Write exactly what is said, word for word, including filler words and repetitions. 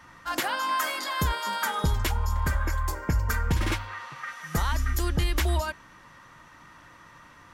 Bad to the boat.